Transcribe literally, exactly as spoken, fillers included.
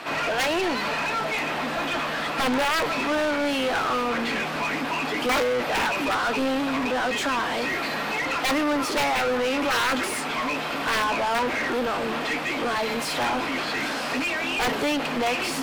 But I am. I'm not really um good at vlogging, but I'll try. Everyone said I would make vlogs uh, about, you know, live and stuff. I think next